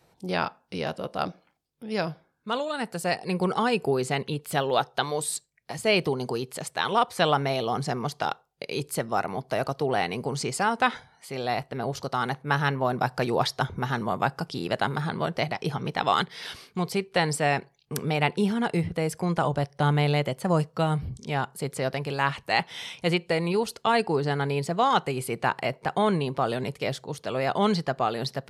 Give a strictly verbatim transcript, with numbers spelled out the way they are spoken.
Ja, ja tota, joo. Mä luulen, että se niin kuin aikuisen itseluottamus, se ei tule niin kuin itsestään. Lapsella meillä on semmoista itsevarmuutta, joka tulee niin kuin sisältä, silleen, että me uskotaan, että mähän voin vaikka juosta, mähän voin vaikka kiivetä, mähän voin tehdä ihan mitä vaan. Mutta sitten se meidän ihana yhteiskunta opettaa meille, että et sä voikaan, ja sitten se jotenkin lähtee. Ja sitten just aikuisena, niin se vaatii sitä, että on niin paljon niitä keskusteluja, on sitä paljon sitä